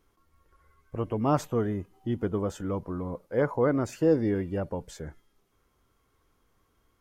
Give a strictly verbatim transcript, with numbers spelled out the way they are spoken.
Πρωτομάστορη, είπε το Βασιλόπουλο, έχω ένα σχέδιο για απόψε.